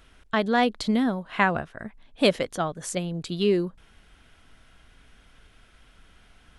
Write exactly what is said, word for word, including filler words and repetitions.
I'd like to know, however, if it's all the same to you.